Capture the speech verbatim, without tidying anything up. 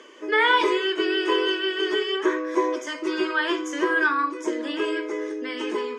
Maybe it took me way too long to leave. Maybe